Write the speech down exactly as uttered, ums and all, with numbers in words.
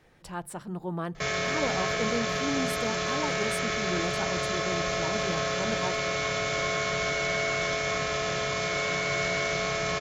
Tatsachenroman, aber auch in den Krimis der allerersten Violetta-Autorin Claudia Conrad